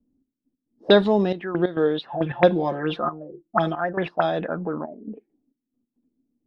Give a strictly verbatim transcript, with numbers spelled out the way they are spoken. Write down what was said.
Several major rivers have headwaters on, the, on either side of the range.